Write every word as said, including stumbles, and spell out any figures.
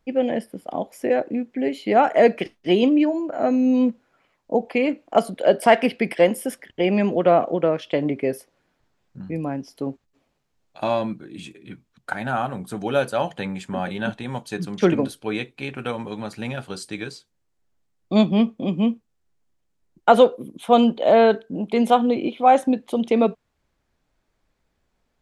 Ebene ist das auch sehr üblich, ja. Äh, Gremium, ähm, okay. Also äh, zeitlich begrenztes Gremium oder, oder ständiges? Hm. Wie meinst du? Ähm, ich, ich- keine Ahnung, sowohl als auch, denke ich mal, je nachdem, ob es jetzt um ein Entschuldigung. bestimmtes Projekt geht oder um irgendwas längerfristiges. Mhm, mhm. Also von äh, den Sachen, die ich weiß mit zum Thema